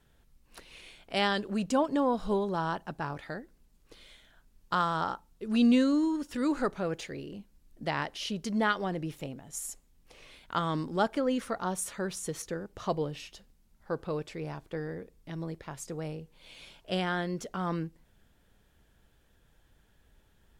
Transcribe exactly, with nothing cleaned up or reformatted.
And we don't know a whole lot about her. Uh, we knew through her poetry that she did not want to be famous. Um, luckily for us, her sister published her poetry after Emily passed away. And um,